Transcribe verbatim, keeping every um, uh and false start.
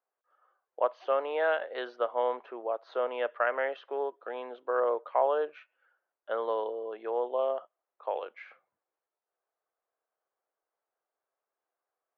Watsonia is the home to Watsonia Primary School, Greensboro College, and Loyola College.